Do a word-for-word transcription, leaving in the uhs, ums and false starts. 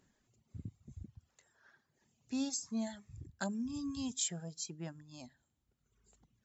песня а мне нечего тебе мне